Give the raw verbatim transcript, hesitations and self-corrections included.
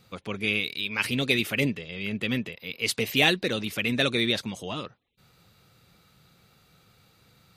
Pues porque imagino que diferente, evidentemente. Especial, pero diferente a lo que vivías como jugador.